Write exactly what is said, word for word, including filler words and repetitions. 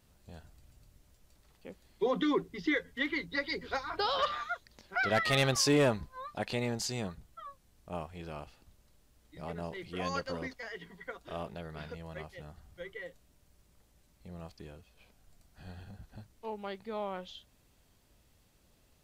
Yeah. Okay. Oh, dude, he's here. Yankee, Yankee. Ah! No! Dude, I can't even see him. I can't even see him. Oh, he's off. He's oh no, he ended up. Oh, never mind. He went Break off it. now. Break it. He went off the edge. Oh my gosh.